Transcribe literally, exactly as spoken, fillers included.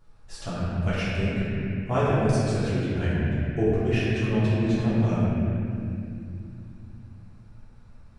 This time, I should think, either was successfully claimed or permission is granted this number.